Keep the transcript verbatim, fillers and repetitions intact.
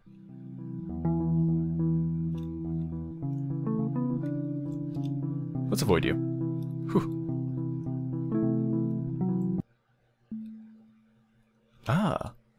Let's avoid you. Whew. Ah,